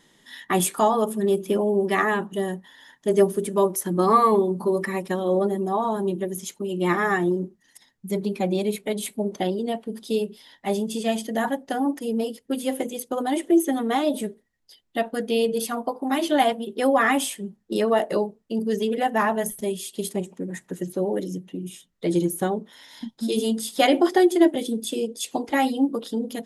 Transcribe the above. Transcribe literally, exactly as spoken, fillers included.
A escola forneceu um lugar para fazer um futebol de sabão, colocar aquela lona enorme para você escorregar e fazer brincadeiras para descontrair, né? Porque a gente já estudava tanto e meio que podia fazer isso pelo menos para o ensino médio, para poder deixar um pouco mais leve. Eu acho, e eu, eu inclusive levava essas questões para os professores e para a direção, que a gente, que era importante, né, para a gente descontrair um pouquinho, que